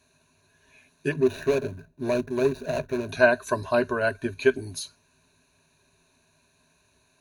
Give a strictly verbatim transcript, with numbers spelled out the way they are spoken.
It was shredded, like lace after an attack from hyperactive kittens.